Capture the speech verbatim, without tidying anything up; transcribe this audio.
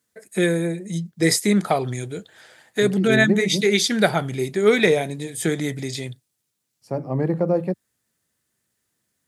Eee, i desteğim kalmıyordu. Eee, bu Peki, evli dönemde, işte, miydin? eşim de hamileydi. Öyle, yani, d söyleyebileceğim. Sen Amerika'dayken